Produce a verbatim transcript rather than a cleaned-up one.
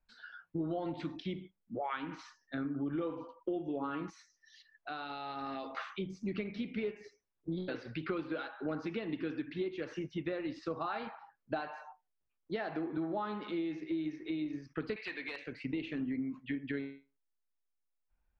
who want to keep wines and who love old wines, uh, it's, you can keep it years because, the, once again, because the pH acidity there is so high that, yeah, the, the wine is, is, is protected against oxidation during, during